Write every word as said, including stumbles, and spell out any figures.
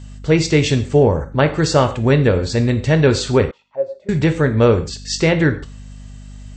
PlayStation four, Microsoft Windows and Nintendo Switch has two different modes, standard